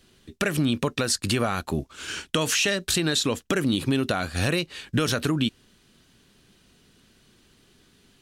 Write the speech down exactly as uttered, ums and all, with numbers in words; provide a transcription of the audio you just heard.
První potlesk diváků. To vše přineslo v prvních minutách hry do řad rudých